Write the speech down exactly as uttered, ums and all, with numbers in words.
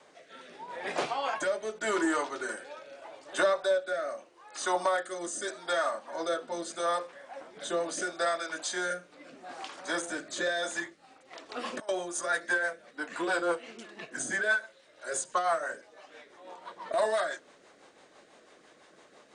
Double duty over there. Drop that down. Show Michael sitting down. Hold that poster up. Show him sitting down in the chair. Just a jazzy pose like that. The glitter. You see that? Aspiring. All right.